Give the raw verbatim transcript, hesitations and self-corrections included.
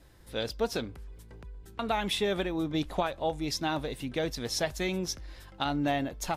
First button. And I'm sure that it will be quite obvious now that if you go to the settings and then tap